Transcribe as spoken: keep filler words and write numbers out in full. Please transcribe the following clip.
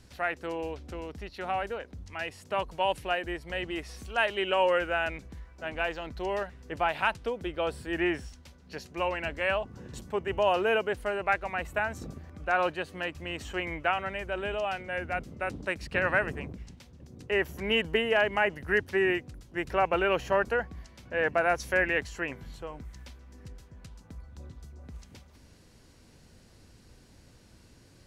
try to, to teach you how I do it. My stock ball flight is maybe slightly lower than, than guys on tour. If I had to, because it is just blowing a gale, just put the ball a little bit further back on my stance. That'll just make me swing down on it a little, and uh, that, that takes care of everything. If need be, I might grip the, the club a little shorter, uh, but that's fairly extreme. So.